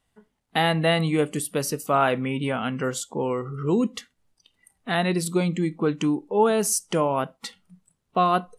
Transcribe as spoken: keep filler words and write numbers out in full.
and then you have to specify media underscore root, and it is going to equal to os dot path